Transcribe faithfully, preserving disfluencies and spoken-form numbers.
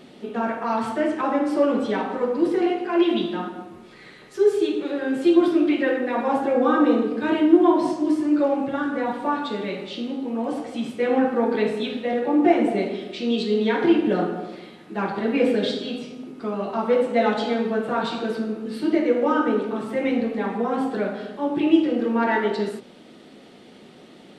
Dar astăzi avem soluția, produsele Calivita. Sunt, sigur sunt printre dumneavoastră oameni care nu au spus încă un plan de afacere și nu cunosc sistemul progresiv de recompense și nici linia triplă. Dar trebuie să știți că aveți de la cine învăța și că sunt sute de oameni asemeni dumneavoastră au primit îndrumarea necesară.